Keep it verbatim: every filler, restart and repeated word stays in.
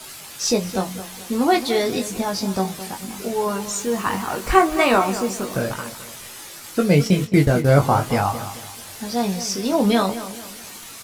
限动，你们会觉得一直跳限动烦吗？我是还好，看内容是什么吧。就没兴趣的都会滑掉。好像也是，因为我没有